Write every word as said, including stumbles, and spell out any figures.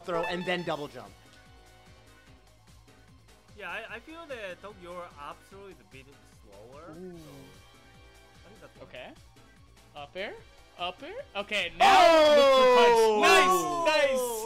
throw and then double jump. Yeah, I, I feel that your up throw is a bit slower. Ooh. So I think that's okay. Up air? Up air? Okay, now oh! look for punch. Nice! Nice!